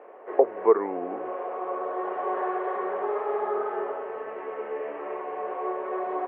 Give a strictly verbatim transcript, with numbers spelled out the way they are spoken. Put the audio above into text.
ಒಬ್ಬರು